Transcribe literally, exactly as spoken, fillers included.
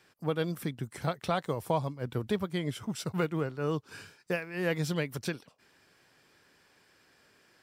Hvordan fik du klargjort for ham, at det var det parkeringshus, og hvad du havde lavet? Jeg, jeg kan simpelthen ikke fortælle det.